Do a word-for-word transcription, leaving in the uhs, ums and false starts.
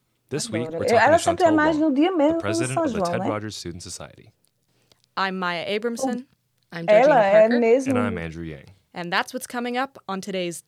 This week, we're talking Ela to Chantal é mais no dia mesmo, the president São of the João, Ted né? Rogers Student Society. I'm Maya Abramson. I'm Georgina Ela Parker. É mesmo... And I'm Andrew Yang. And that's what's coming up on today's